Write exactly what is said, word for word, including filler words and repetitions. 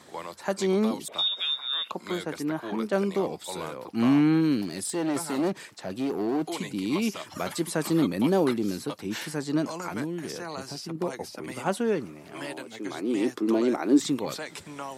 사진 커플 사진은 한 장도 없어요. 음, 에스엔에스에는 자기 오오티디 맛집 사진을 맨날 올리면서 데이트 사진은 안 올려요. 그 사진도 없고 이거 하소연이네요. 지금 많이 불만이 많으신 것 같아요.